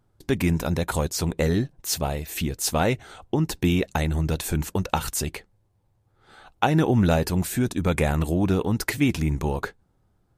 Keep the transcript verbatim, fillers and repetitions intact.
beginnt an der Kreuzung L zweihundertvierundzwanzig und B hundertfünfundachtzig. Eine Umleitung führt über Gernrode und Quedlinburg.